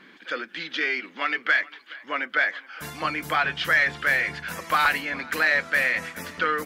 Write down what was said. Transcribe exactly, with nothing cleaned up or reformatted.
Tell the D J to run it back, run it back. Money by the trash bags, a body in a glad bag. It's the third